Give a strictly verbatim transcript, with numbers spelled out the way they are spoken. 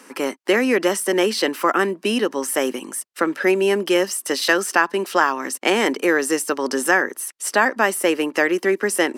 They're your destination for unbeatable savings. From premium gifts to show-stopping flowers and irresistible desserts. Start by saving thirty-three percent